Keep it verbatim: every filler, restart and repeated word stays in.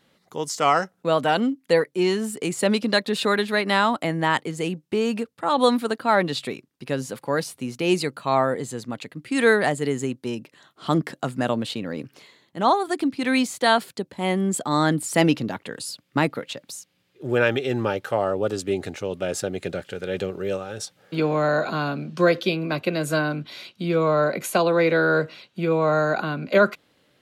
Gold star. Well done. There is a semiconductor shortage right now, and that is a big problem for the car industry because, of course, these days your car is as much a computer as it is a big hunk of metal machinery. And all of the computery stuff depends on semiconductors, microchips. When I'm in my car, what is being controlled by a semiconductor that I don't realize? Your um, braking mechanism, your accelerator, your um, air